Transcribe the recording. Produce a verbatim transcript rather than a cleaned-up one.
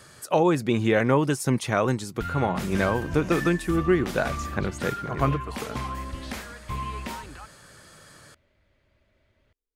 It's always been here. I know there's some challenges, but come on, you know? Th- th- don't you agree with that kind of statement? one hundred percent.